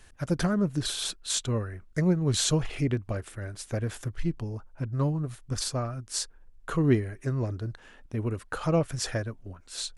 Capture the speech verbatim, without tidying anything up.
At the time of this story, England was so hated by France that if the people had known of Masad's career in London, they would have cut off his head at once.